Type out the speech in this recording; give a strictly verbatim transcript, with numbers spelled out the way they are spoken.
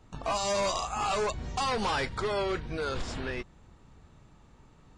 Oh, oh, oh my goodness me.